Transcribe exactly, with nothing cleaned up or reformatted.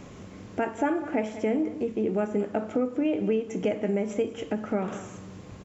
But some questioned if it was an appropriate way to get the message across.